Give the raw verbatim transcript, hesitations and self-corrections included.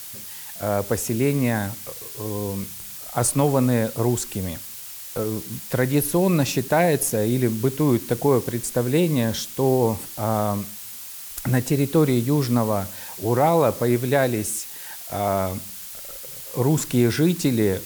поселения основаны русскими. Традиционно считается или бытует такое представление, что на территории Южного Урала появлялись русские жители